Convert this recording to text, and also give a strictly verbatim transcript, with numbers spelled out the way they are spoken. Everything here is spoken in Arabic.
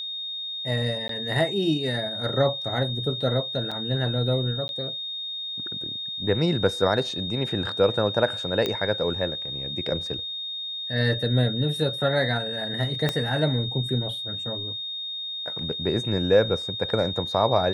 آه نهائي آه الرابطة، عارف بطولة الرابطة اللي عاملينها اللي هو دوري الرابطة ده؟ جميل، بس معلش اديني في الاختيارات اللي انا قلت لك عشان الاقي حاجات اقولها لك، يعني اديك امثله. آه تمام، نفسي اتفرج على نهائي كأس العالم ويكون في مصر ان شاء الله. ب- باذن الله، بس انت كده انت مصعبها